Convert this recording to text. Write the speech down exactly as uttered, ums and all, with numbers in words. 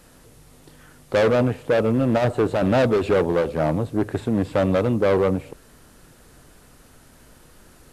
Davranışlarını nasılsa nabeşe bulacağımız bir kısım insanların davranışları.